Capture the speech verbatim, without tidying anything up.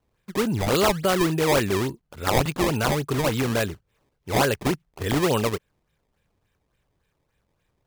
నల్లద్దాలు ఉండేవాళ్ళు రాజకీయ నాయకులు అయ్యుండాలి. వాళ్ళకి తెలివి ఉండదు.